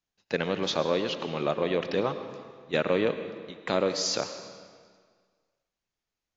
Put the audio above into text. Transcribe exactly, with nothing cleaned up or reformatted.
Tenemos los arroyos como el arroyo Ortega y arroyo Icaro Itzá.